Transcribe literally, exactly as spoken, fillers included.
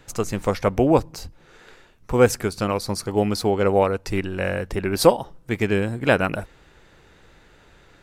sin första båt på västkusten då, som ska gå med sågade varor till, till U S A, vilket är glädjande.